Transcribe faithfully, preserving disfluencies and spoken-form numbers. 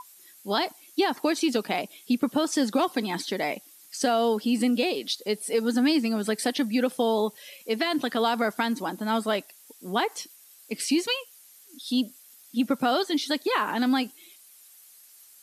What? Yeah, of course he's okay. He proposed to his girlfriend yesterday. So he's engaged. It's It was amazing. It was like such a beautiful event. Like a lot of our friends went. And I was like, what? Excuse me? He he proposed? And she's like, yeah. And I'm like,